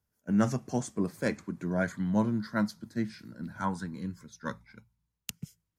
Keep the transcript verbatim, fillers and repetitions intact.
Another possible effect would derive from modern transportation and housing infrastructure.